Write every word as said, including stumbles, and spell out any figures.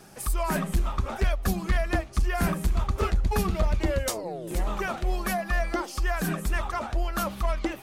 Sol, débourrer les tiennes, tout le monde en est. Débourrer les Rachel, c'est comme pour l'enfant.